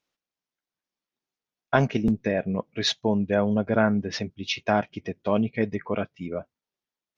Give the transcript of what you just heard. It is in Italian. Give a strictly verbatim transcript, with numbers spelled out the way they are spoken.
Anche l'interno risponde a una grande semplicità architettonica e decorativa.